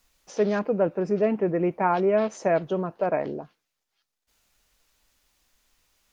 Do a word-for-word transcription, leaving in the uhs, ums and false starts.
segnato dal presidente dell'Italia Sergio Mattarella.